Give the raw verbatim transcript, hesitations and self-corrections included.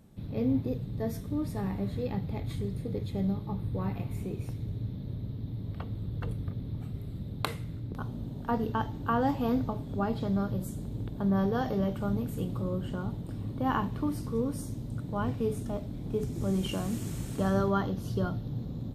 and the, the screws are actually attached to the channel of y-axis. On the other hand of y-channel is another electronics enclosure. There are two screws. One is at this position, the other one is here.